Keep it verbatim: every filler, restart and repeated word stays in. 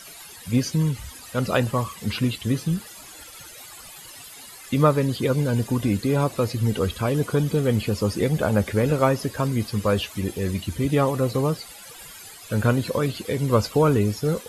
Wissen, ganz einfach und schlicht Wissen. Immer wenn ich irgendeine gute Idee habe, was ich mit euch teilen könnte, wenn ich es aus irgendeiner Quelle reißen kann, wie zum Beispiel äh, Wikipedia oder sowas, dann kann ich euch irgendwas vorlesen